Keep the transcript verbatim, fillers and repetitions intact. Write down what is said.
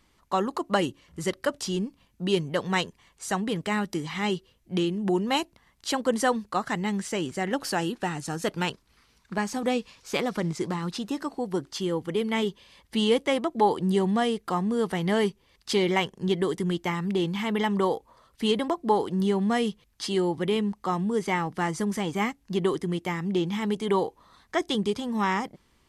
Có lúc cấp bảy, giật cấp chín, biển động mạnh, sóng biển cao từ hai đến bốn mét. Trong cơn dông có khả năng xảy ra lốc xoáy và gió giật mạnh. Và sau đây sẽ là phần dự báo chi tiết các khu vực chiều và đêm nay. Phía Tây Bắc Bộ nhiều mây, có mưa vài nơi, trời lạnh, nhiệt độ từ mười tám đến hai mươi lăm độ. Phía Đông Bắc Bộ nhiều mây, chiều và đêm có mưa rào và dông rải rác, nhiệt độ từ mười tám đến hai mươi tư độ. Các tỉnh từ Thanh Hóa